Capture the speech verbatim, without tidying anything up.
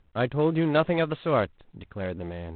"I told you nothing of the sort," declared the man.